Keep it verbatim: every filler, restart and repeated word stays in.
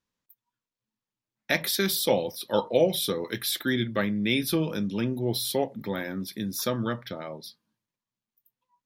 Excess salts are also excreted by nasal and lingual salt glands in some reptiles.